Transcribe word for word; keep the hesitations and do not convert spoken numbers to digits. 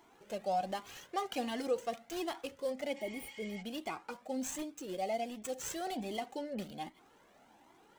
corda, ma anche una loro fattiva e concreta disponibilità a consentire la realizzazione della combine.